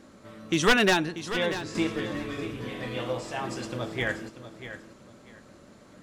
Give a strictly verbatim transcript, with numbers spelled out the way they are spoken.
He's running down. He's running down to see if there's maybe a little sound system up here. System up here.